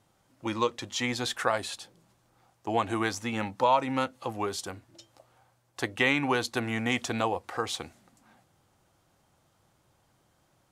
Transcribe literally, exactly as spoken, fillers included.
we look to Jesus Christ, the one who is the embodiment of wisdom. To gain wisdom, you need to know a person.